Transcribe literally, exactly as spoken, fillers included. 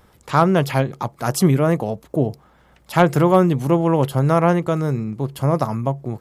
다음날 잘 아침에 일어나니까 없고 잘 들어가는지 물어보려고 전화를 하니까는 뭐 전화도 안 받고